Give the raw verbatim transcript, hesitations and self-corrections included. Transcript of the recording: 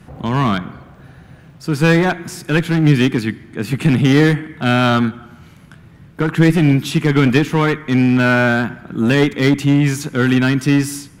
All right. So, so yeah, electronic music, as you as you can hear, um, got created in Chicago and Detroit in uh, late eighties, early nineties.